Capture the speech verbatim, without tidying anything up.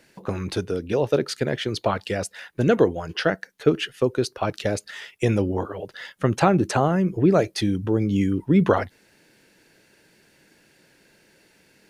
Welcome to the Gill Athletics Connections podcast, the number one track coach-focused podcast in the world. From time to time, we like to bring you rebroadcast